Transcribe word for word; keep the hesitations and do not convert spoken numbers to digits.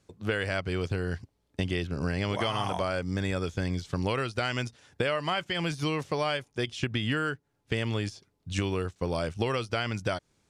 very happy with her engagement ring. And we've wow. gone on to buy many other things from Lord Rose Diamonds. They are my family's jeweler for life. They should be your family's jeweler for life. Lord Rose Diamonds dot com.